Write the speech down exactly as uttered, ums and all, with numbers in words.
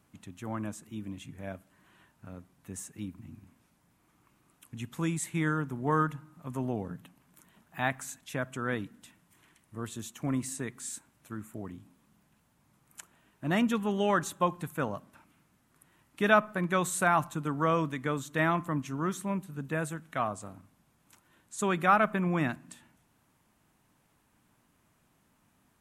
you to join us even as you have uh, this evening. Would you please hear the word of the Lord? Acts chapter eight, verses twenty-six through forty. An angel of the Lord spoke to Philip. Get up and go south to the road that goes down from Jerusalem to the desert Gaza. So he got up and went.